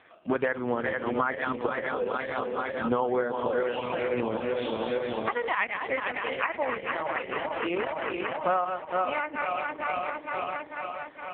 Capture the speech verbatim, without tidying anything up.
with everyone and on my campus, nowhere for anyone. I don't know. I, I, I, I've always known you. Well, uh, yeah,